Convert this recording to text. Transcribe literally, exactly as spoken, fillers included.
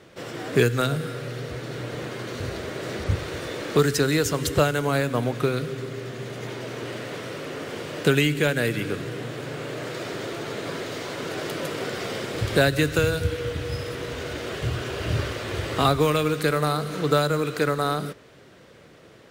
എന്ന് ഒരു ചെറിയ സംസ്ഥാനമായ നമുക്ക് തെളിയിക്കാനായിരിക്കുന്നു. രാജ്യത്ത് ആഗോളവൽക്കരണ, ഉദാരവൽക്കരണ